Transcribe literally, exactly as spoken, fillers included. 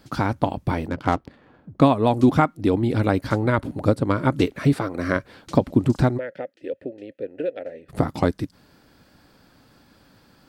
ค้าต่อไปนะครับก็ลองดูครับเดี๋ยวมีอะไรครั้งหน้าผมก็จะมาอัปเดตให้ฟังนะฮะขอบคุณทุกท่านมากครับเดี๋ยวพรุ่งนี้เป็นเรื่องอะไรฝากคอยติด